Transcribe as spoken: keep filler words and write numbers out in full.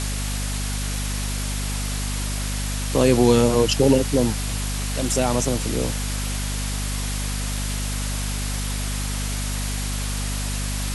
طيب والشغل اصلا كام ساعة مثلا في اليوم؟